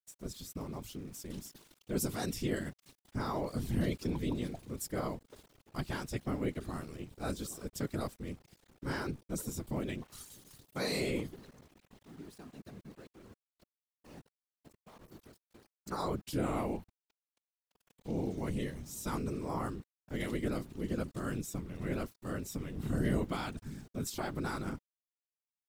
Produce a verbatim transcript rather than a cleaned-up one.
That's just not an option, it seems. There's a vent here. How very convenient. Let's go. I can't take my wig, apparently. That just, it took it off me. Man, that's disappointing. Hey! Oh, Joe. Oh, what here? Sound an alarm. Okay, we gotta, we gotta burn something. We gotta burn something real bad. Let's try banana.